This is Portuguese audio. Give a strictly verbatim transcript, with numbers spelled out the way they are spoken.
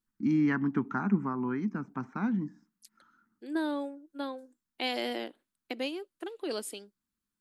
E é muito caro o valor aí das passagens? Não, não. É, é bem tranquilo, assim.